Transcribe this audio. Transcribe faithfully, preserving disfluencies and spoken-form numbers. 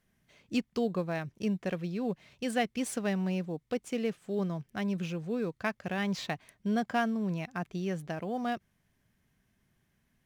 Итоговое интервью, и записываем мы его по телефону, а не вживую, как раньше, накануне отъезда Ромы